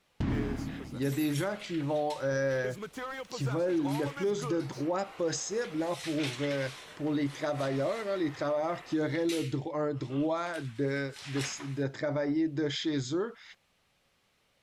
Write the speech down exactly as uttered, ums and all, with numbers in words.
Il y a des gens qui vont euh, qui veulent le plus de droits possible hein, pour, euh, pour les travailleurs, hein, les travailleurs qui auraient le dro- un droit de, de, de travailler de chez eux.